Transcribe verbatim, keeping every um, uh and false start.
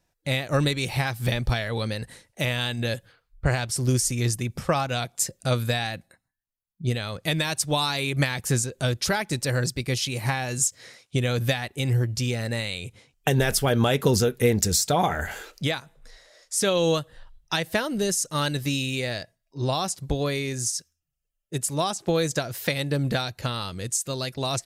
and, or maybe half vampire woman, and uh, perhaps Lucy is the product of that, you know, and that's why Max is attracted to her, is because she has, you know, that in her D N A. And that's why Michael's into Star. Yeah. So I found this on the uh, Lost Boys. It's lost boys dot fandom dot com. It's the like Lost